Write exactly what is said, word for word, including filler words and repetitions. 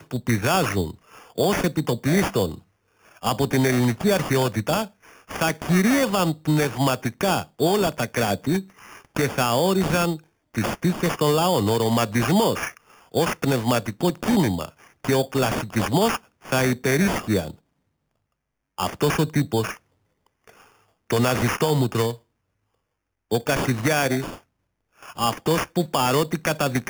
που πηγάζουν ως επιτοπλίστων από την ελληνική αρχαιότητα θα κυρίευαν πνευματικά όλα τα κράτη και θα όριζαν τις τύχες των λαών. Ο ρομαντισμός ως πνευματικό κίνημα και ο κλασικισμός θα υπερίσχυαν. Αυτός ο τύπος, το ναζιστόμουτρο, ο Κασιδιάρης, αυτός που παρότι καταδικάζει